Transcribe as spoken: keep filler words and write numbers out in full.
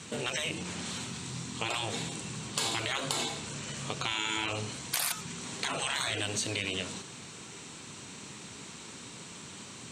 nanti kalau kadang bakal teruraikan sendirinya.